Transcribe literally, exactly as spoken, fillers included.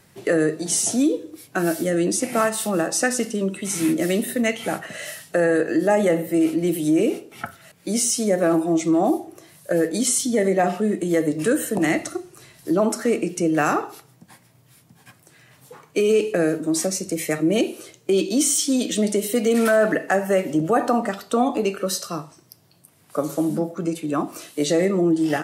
Euh, ici, euh, il y avait une séparation là. Ça, c'était une cuisine. Il y avait une fenêtre là. Euh, là, il y avait l'évier. Ici, il y avait un rangement. Euh, ici, il y avait la rue et il y avait deux fenêtres. L'entrée était là. Et euh, bon, ça, c'était fermé. Et ici, je m'étais fait des meubles avec des boîtes en carton et des claustras, comme font beaucoup d'étudiants. Et j'avais mon lit là.